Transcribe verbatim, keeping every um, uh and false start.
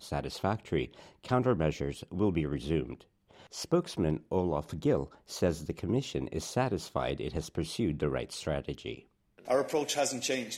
satisfactory, countermeasures will be resumed. Spokesman Olaf Gill says the Commission is satisfied it has pursued the right strategy. Our approach hasn't changed.